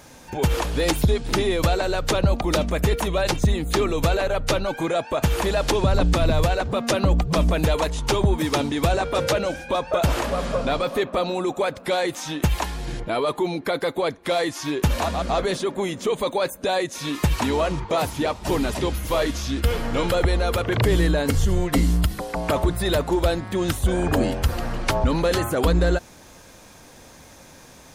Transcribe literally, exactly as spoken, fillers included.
They sleep here, vala la pano kulapa teti banchi mfiolo vala rapa no kurapa kila po vala pala vala papa no kupapa ndawa chitobu bibambi vala papa no kupapa naba fepa mulu kwa tkaichi naba kumkaka kwa tkaichi abesho kuichofa kwa staichi ni one bath yapona stop fight nomba bena bapepele la nchuli pakutila kubantu nsului nomba lesa wandala